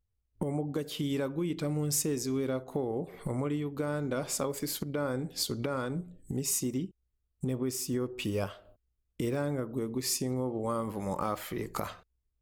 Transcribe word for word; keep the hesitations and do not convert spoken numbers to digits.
Omugga Kiyira guyita mu nsi eziwerako omuli Uganda, South Sudan, Sudan, Misiri ne Ethiopia era nga gwe gusinga obuwanvu mu Africa.